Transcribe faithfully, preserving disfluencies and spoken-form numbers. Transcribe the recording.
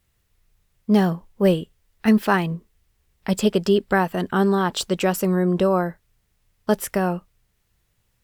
No, wait, I'm fine. I take a deep breath and unlatch the dressing room door. Let's go.